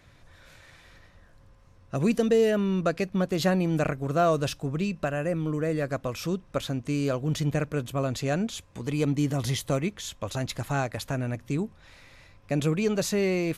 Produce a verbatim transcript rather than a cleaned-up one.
Avui també amb aquest mateix ànim de recordar o descobrir pararem l'orella cap al sud per sentir alguns intèrprets valencians, podríem dir dels històrics, pels anys que fa que estan en actiu, que ens haurien de ser